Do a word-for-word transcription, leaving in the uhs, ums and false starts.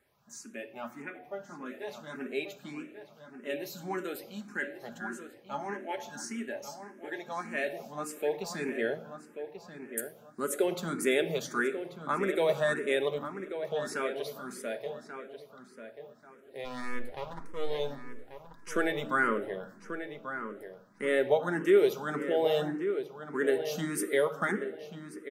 This is a bit. Now, if you have a printer like this, we have an H P, and this is one of those e-print printers. I want to want you to see this. We're going to go ahead. Well, let's focus in here. Let's focus in here. Let's go into exam history. I'm going to go ahead and let me. I'm going to go pull this out just for a second. And I'm going to pull in Trinity Brown here. Trinity Brown here. And what we're going to do is we're going to pull in. We're going to choose AirPrint. Choose.